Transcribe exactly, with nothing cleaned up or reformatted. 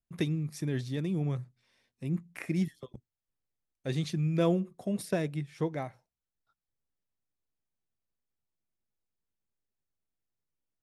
Não tem sinergia nenhuma. É incrível. A gente não consegue jogar.